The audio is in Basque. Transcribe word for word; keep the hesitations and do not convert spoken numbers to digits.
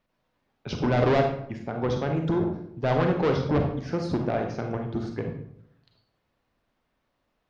eskularruak izango ez banitu, dagoeneko eskuak izoztuta izango nituzke.